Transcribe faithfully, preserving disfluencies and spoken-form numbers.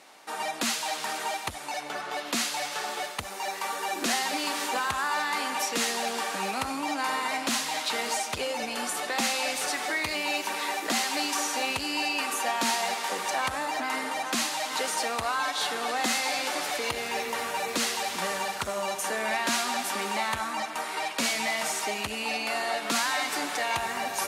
Surrounds me now in a sea of light and dust.